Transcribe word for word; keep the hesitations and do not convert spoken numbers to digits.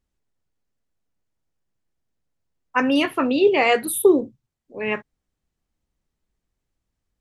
A minha família é do sul. É,